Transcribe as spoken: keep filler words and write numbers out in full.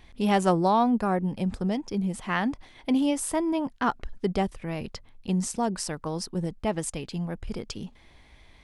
He has a long garden implement in his hand, and he is sending up the death rate in slug circles with a devastating rapidity.